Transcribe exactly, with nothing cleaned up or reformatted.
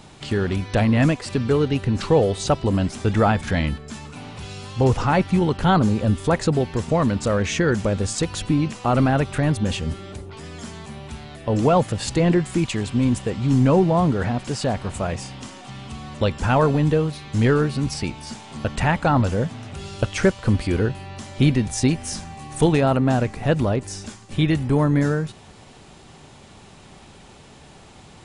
security, dynamic stability control supplements the drivetrain. Both high fuel economy and flexible performance are assured by the six-speed automatic transmission. A wealth of standard features means that you no longer have to sacrifice, like power windows, mirrors and seats, a tachometer, a trip computer, heated seats, fully automatic headlights, heated door mirrors,